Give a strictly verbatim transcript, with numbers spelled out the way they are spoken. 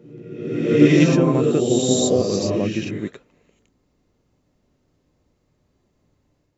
Asia market also saw a sluggish week.